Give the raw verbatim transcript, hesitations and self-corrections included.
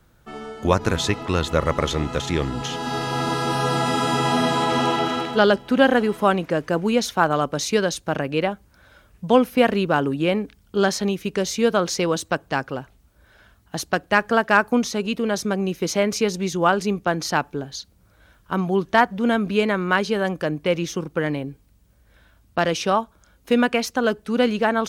Quatre segles de representacions. La lectura radiofònica que avui es fa de la Passió d'Esparreguera vol fer arribar a l'oient l'escenificació del seu espectacle. Espectacle que ha aconseguit unes magnificències visuals impensables, envoltat d'un ambient amb màgia d'encanteri sorprenent. Per això, fem aquesta lectura lligant el